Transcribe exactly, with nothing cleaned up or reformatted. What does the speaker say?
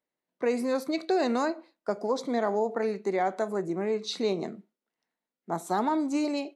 произнес никто иной, как вождь мирового пролетариата Владимир Ильич Ленин. На самом деле